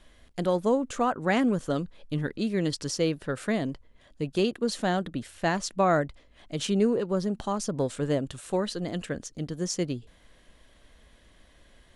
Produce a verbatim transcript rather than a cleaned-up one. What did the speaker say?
And although Trot ran with them in her eagerness to save her friend, the gate was found to be fast barred, and she knew it was impossible for them to force an entrance into the city.